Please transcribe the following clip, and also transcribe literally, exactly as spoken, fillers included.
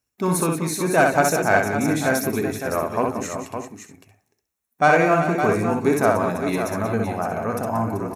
دون سولفیسیو در پس پرتگی نشست و به اشتراک‌ها گوش می‌کرد. برای آنکه کوزیمو بتواند بی‌اعتنا به مقررات آن گروه